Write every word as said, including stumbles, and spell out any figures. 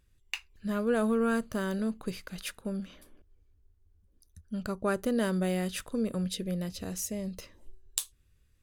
naaburiraho orwataano kuhika kikumi nkakwata enamba ya kikumi omu kibiina kya sente.